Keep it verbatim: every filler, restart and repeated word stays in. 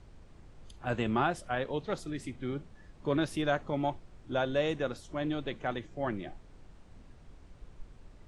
Además, hay otra solicitud conocida como la Ley del Sueño de California.